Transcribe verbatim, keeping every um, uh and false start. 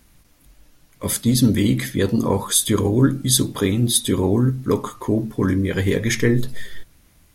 Auf diesem Weg werden auch Styrol-Isopren-Styrol-Block-Co-Polymere hergestellt.